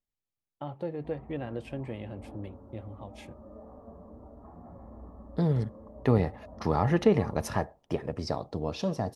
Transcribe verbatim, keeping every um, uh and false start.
啊，对对对，越南的春卷也很出名，也很好吃。嗯，对，主要是这两个菜点的比较多，剩下